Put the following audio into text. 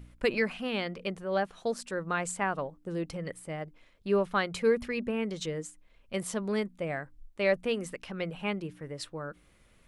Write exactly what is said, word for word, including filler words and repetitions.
"Put your hand into the left holster of my saddle," the lieutenant said. "You will find two or three bandages and some lint there. They are things that come in handy for this work."